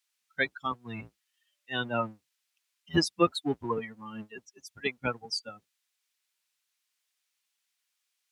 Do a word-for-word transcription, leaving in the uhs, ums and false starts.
Craig Conley, and um, his books will blow your mind. It's it's pretty incredible stuff.